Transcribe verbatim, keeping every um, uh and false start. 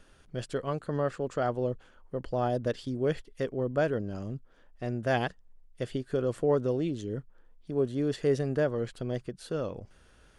Mister Uncommercial Traveler replied that he wished it were better known, and that, if he could afford the leisure, he would use his endeavors to make it so.